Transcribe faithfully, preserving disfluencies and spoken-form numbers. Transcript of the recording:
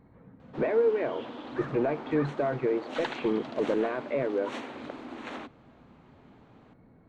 Very well. Would you like to start your inspection of the lab area?